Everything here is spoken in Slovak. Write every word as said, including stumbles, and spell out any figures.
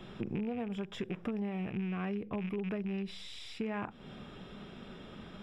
Neviem, že či úplne najobľúbenejšia.